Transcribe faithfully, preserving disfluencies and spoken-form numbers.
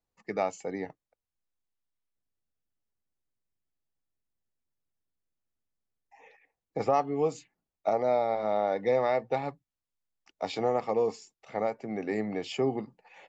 كده على السريع. يا صاحبي بص، انا جاي معايا بدهب عشان انا خلاص اتخنقت من الايه من الشغل،